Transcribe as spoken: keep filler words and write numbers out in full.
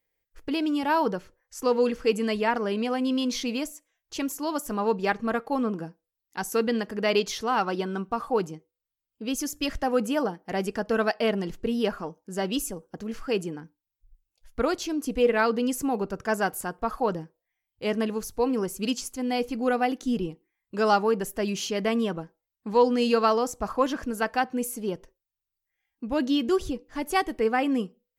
В племени Раудов слово Ульфхедина Ярла имело не меньший вес, чем слово самого Бьяртмара Конунга, особенно когда речь шла о военном походе. Весь успех того дела, ради которого Эрнольф приехал, зависел от Ульфхедина. Впрочем, теперь рауды не смогут отказаться от похода. Эрнольфу вспомнилась величественная фигура Валькирии, головой достающая до неба, волны ее волос, похожих на закатный свет. «Боги и духи хотят этой войны»,